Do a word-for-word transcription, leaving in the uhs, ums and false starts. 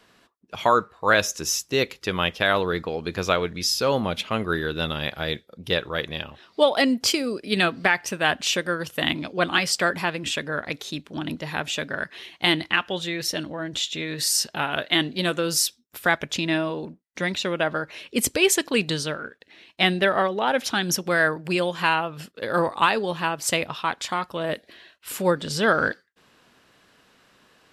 hard pressed to stick to my calorie goal because I would be so much hungrier than I, I get right now. Well, and two, you know, back to that sugar thing, when I start having sugar, I keep wanting to have sugar, and apple juice and orange juice, uh, and, you know, those Frappuccino drinks or whatever, it's basically dessert. And there are a lot of times where we'll have, or I will have, say, a hot chocolate for dessert.